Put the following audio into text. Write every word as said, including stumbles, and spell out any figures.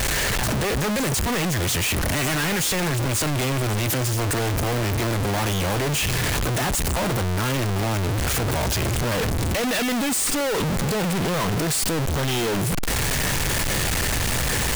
there have been a ton of injuries this year, and, and I understand there's been some games where the defense has looked really poor and they've given up a lot of yardage, but that's part of a nine and one football team. Right. And, I mean, there's still, don't get me wrong, there's still plenty of